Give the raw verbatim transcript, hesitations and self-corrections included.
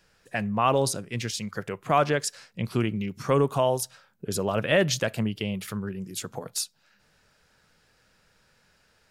and models of interesting crypto projects, including new protocols. There's a lot of edge that can be gained from reading these reports.